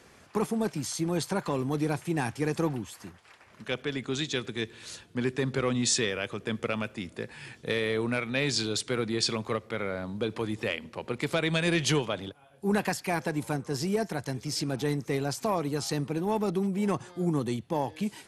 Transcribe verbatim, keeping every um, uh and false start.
profumatissimo e stracolmo di raffinati retrogusti. Capelli così, certo che me le tempero ogni sera col temperamatite. Eh, un arnese spero di esserlo ancora per un bel po' di tempo, perché fa rimanere giovani. Una cascata di fantasia tra tantissima gente e la storia sempre nuova d'un vino, uno dei pochi